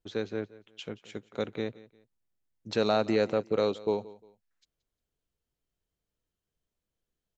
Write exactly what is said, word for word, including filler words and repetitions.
उसे ऐसे चक चक करके जला दिया था पूरा उसको।